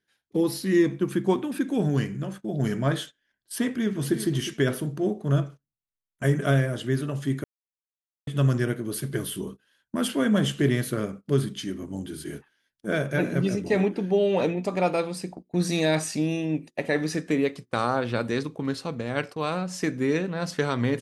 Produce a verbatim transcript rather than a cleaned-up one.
Ou se tu ficou não ficou ruim, não ficou ruim, mas sempre você se Hum. dispersa um pouco, né, aí, eh, às vezes não fica da maneira que você pensou. Mas foi uma experiência positiva, vamos dizer. É é é é Dizem que é bom. muito bom, é muito agradável você co cozinhar, assim, é que aí você teria que estar já desde o começo aberto a ceder, né, as ferramentas